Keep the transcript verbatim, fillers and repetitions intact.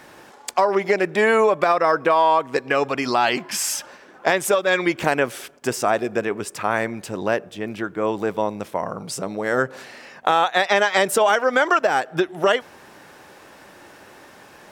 are we going to do about our dog that nobody likes? And so then we kind of decided that it was time to let Ginger go live on the farm somewhere. Uh, and, and, and so I remember that, that right